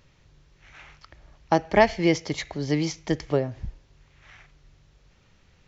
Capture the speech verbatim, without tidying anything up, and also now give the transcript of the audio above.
отправь весточку завис тв